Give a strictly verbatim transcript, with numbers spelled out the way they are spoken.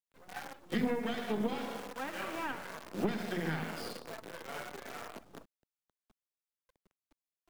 He will write the what? Westinghouse. Westinghouse.